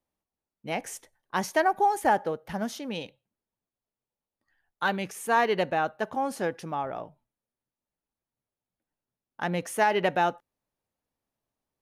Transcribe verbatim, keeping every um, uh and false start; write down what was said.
Next、明日のコンサート楽しみ。I'm excited about the concert tomorrow. I'm excited about